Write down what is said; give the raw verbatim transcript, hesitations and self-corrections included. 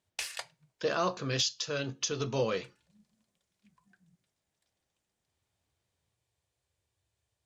The alchemist turned to the boy.